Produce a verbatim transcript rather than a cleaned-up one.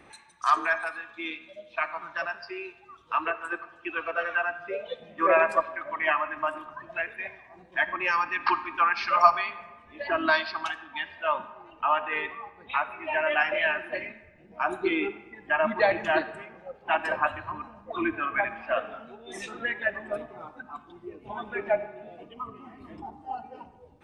আমরা তাদেরকে স্বাগত জানাচ্ছি, আমরা তাদের প্রতি কৃতজ্ঞতা জানাচ্ছি যে ওনারা কষ্ট করে আমাদের মাঝে উপস্থিত হয়েছেন। এখনই আমাদের ফুড বিতরণ শুরু হবে ইনশাআল্লাহ। এই সম্মানিত গেস্টরাও আমাদের আজকে যারা লাইনে আছে, আজকে যারা পরিচিত আছে তাদের হাতে ফুড তুলে ধরবেন ইনশাআল্লাহ।